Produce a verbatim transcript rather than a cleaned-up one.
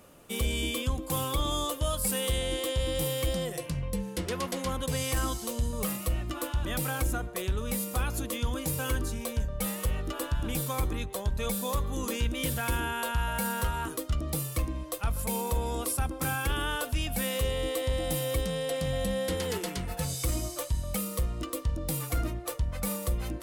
Com você eu vou voando bem alto, me abraça pelo espaço de um instante, me cobre com teu corpo e me dá a força pra viver.